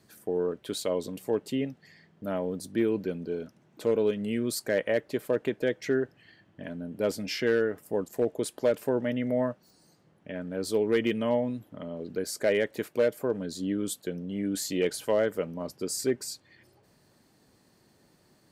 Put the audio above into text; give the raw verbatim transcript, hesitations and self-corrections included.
for two thousand fourteen. Now it's built in the totally new Skyactiv architecture, and it doesn't share Ford Focus platform anymore. And as already known, uh, the Skyactiv platform is used in new C X five and Mazda six.